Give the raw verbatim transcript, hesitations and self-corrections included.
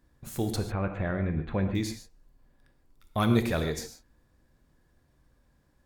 full totalitarian in the twenties. I'm Nick Elliott.